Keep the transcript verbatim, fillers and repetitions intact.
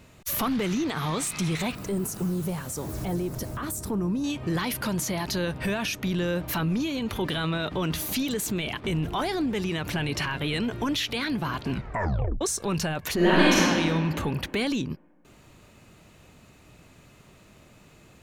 Von Berlin aus direkt ins Universum. Erlebt Astronomie, Live-Konzerte, Hörspiele, Familienprogramme und vieles mehr in euren Berliner Planetarien und Sternwarten. Unter planetarium punkt berlin.